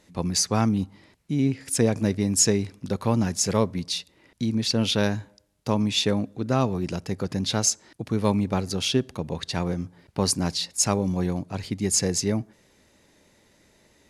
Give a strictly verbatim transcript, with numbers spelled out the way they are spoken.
pomysłami i chcę jak najwięcej dokonać, zrobić. I myślę, że to mi się udało i dlatego ten czas upływał mi bardzo szybko, bo chciałem poznać całą moją archidiecezję.